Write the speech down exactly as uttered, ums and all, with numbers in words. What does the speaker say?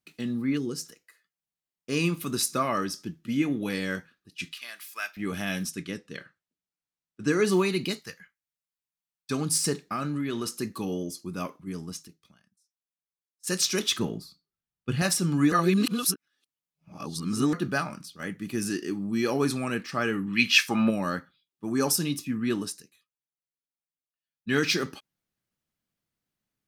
and realistic. Aim for the stars, but be aware that you can't flap your hands to get there. But there is a way to get there. Don't set unrealistic goals without realistic plans. Set stretch goals, but have some real to balance, right? Because it, we always want to try to reach for more, but we also need to be realistic. Nurture a